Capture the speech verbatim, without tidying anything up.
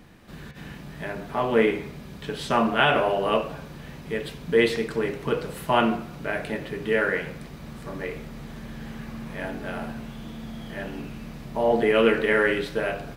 And probably to sum that all up, it's basically put the fun back into dairy for me. And, uh, and all the other dairies that